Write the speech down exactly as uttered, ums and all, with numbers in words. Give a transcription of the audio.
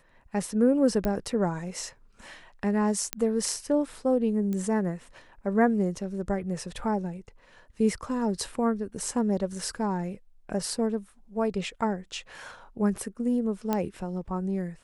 as the moon was about to rise, and as there was still floating in the zenith a remnant of the brightness of twilight, these clouds formed at the summit of the sky a sort of whitish arch, whence a gleam of light fell upon the earth.